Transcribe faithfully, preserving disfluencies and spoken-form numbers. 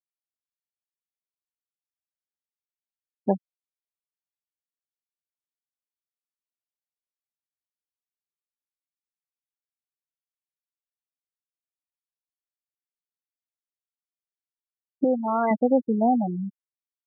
जी हाँ, ऐसा तो सुना है मैंने।